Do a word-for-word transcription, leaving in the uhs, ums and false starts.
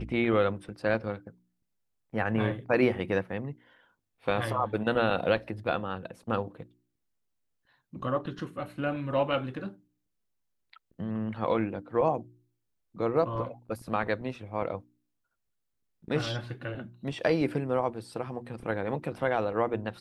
كتير ولا مسلسلات ولا كده، يعني ايوه فريحي كده فاهمني. ايوه فصعب ايوه. ان انا اركز بقى مع الاسماء وكده. جربت تشوف افلام رعب قبل كده؟ أمم، هقول لك رعب. جربت اه. بس ما عجبنيش الحوار قوي. آه، مش نفس الكلام. مش اي فيلم رعب الصراحه ممكن اتفرج عليه. ممكن اتفرج على الرعب النفسي.